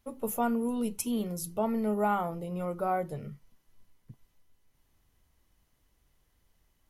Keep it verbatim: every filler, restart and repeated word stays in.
Group of unruly teens bumming around in your garden.